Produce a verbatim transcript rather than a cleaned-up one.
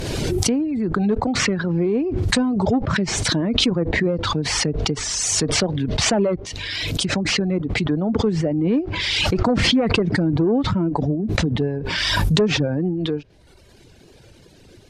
et ne conserver qu'un groupe restreint qui aurait pu être cette, cette sorte de salette qui fonctionnait depuis de nombreuses années et confier à quelqu'un d'autre un groupe de, de jeunes, de